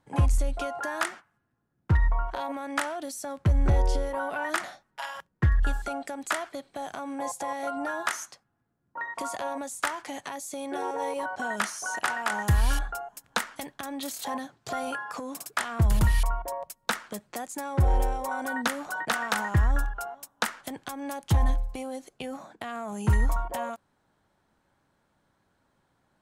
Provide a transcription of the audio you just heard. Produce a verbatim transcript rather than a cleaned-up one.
needs to get done. I'm on notice, hoping that you don't run. You think I'm tepid, but I'm misdiagnosed. Cause I'm a stalker, I seen all of your posts. Ah, and I'm just tryna play it cool now. But that's not what I wanna do now. And I'm not tryna be with you now, you now.